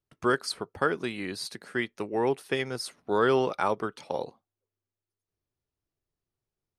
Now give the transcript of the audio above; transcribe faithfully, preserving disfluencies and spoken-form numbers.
The bricks were partly used to create the world-famous Royal Albert Hall.